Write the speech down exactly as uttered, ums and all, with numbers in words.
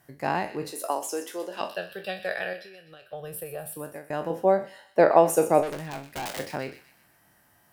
gut, which is also a tool to help them protect their energy and like only say yes to what they're available for, they're also probably going to have gut or tummy